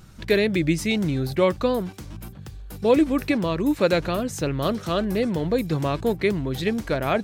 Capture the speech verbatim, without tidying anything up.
करें BBC news dot com. Bollywood के मारूफ अदाकार सलमान खान ने मुंबई धमाकों के मुजरिम करार